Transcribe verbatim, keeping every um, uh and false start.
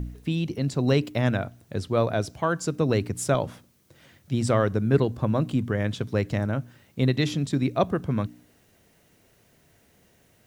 feed into Lake Anna, as well as parts of the lake itself. These are the Middle Pamunkey branch of Lake Anna, in addition to the Upper Pamunkey